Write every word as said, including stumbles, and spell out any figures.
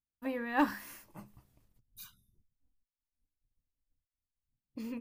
Be real.